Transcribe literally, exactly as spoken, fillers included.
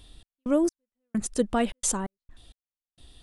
He rose with her and stood by her side.